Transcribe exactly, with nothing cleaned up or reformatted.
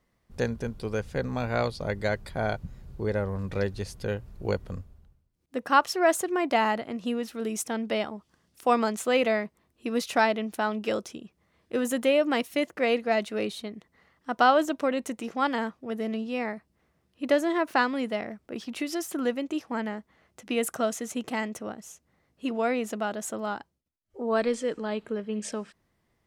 Attempting to defend my house, I got caught with an unregistered weapon. The cops arrested my dad, and he was released on bail. Four months later, he was tried and found guilty. It was the day of my fifth grade graduation. Appa was deported to Tijuana within a year. He doesn't have family there, but he chooses to live in Tijuana to be as close as he can to us. He worries about us a lot. What is it like living so...